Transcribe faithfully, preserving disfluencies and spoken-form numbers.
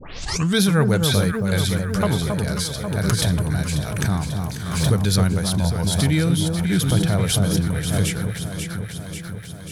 Visit our website, as you probably guessed, at pretend to imagine dot com. Web designed by Small Hall Studios, produced by Tyler Smith and Mike Fisher.